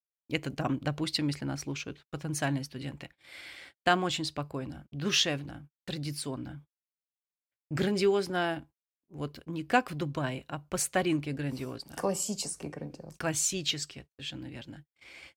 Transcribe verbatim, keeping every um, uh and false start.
Это там, допустим, если нас слушают потенциальные студенты. Там очень спокойно, душевно, традиционно, грандиозно, вот не как в Дубае, а по старинке грандиозно. Классически грандиозно. Классически, совершенно верно.